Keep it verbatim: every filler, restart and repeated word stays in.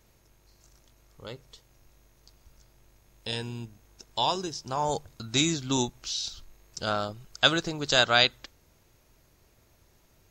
right? And all this, now these loops, uh, everything which I write